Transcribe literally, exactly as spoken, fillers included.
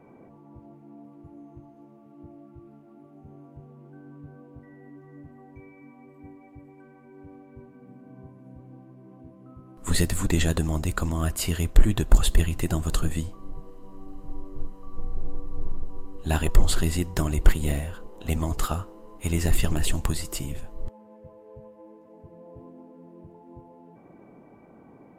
Vous êtes-vous déjà demandé comment attirer plus de prospérité dans votre vie? La réponse réside dans les prières, les mantras et les affirmations positives.